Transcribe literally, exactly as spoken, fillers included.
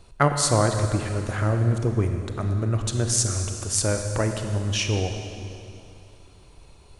Outside could be heard the howling of the wind and the monotonous sound of the surf breaking on the shore.